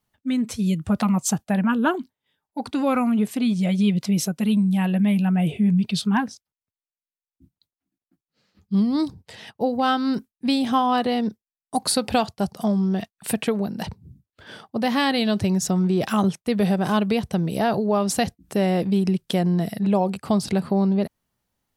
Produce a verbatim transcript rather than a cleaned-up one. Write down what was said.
min tid på ett annat sätt däremellan. Och då var de ju fria givetvis att ringa eller mejla mig hur mycket som helst. Mm. Och um, vi har um, också pratat om förtroende. Och det här är någonting som vi alltid behöver arbeta med oavsett eh, vilken lagkonstellation vi